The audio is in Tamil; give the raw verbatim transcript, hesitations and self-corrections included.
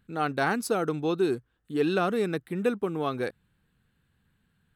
நான் டான்ஸ் ஆடும்போது எல்லாரும் என்ன கிண்டல் பண்ணுவாங்க.